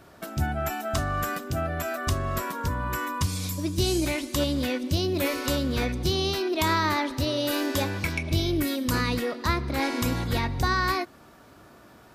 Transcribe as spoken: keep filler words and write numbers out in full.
В день рождения, в день рождения, в день рождения принимаю от родных я подарок.